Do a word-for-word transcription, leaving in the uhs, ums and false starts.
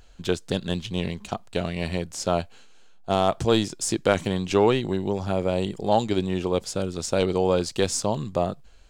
just Denton Engineering Cup going ahead. So uh, please sit back and enjoy. We will have a longer than usual episode, as I say, with all those guests on, but